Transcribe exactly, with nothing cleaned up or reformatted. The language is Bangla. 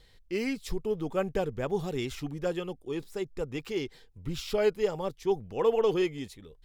এই ছোট দোকানটার ব্যবহারে সুবিধাজনক ওয়েবসাইটটা দেখে বিস্ময়েতে আমার চোখ বড় বড় হয়ে গিয়েছিল!